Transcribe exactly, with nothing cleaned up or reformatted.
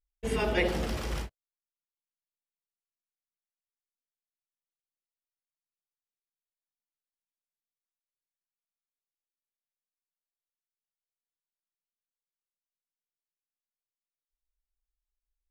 Verbrechen.